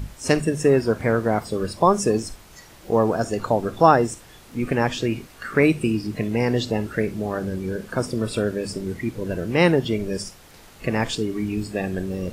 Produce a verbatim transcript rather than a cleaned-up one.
sentences or paragraphs or responses, or as they call replies, you can actually create these, you can manage them, create more, and then your customer service and your people that are managing this can actually reuse them, and they